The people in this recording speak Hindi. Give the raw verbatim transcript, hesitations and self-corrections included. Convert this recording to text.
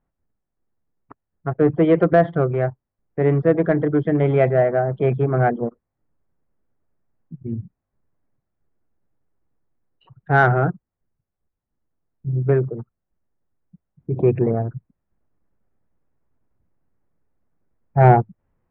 हाँ तो इससे ये तो बेस्ट हो गया। फिर इनसे भी कंट्रीब्यूशन नहीं लिया जाएगा कि एक ही मंगा लो। जी। हाँ हाँ, बिल्कुल। केक ले यार। हाँ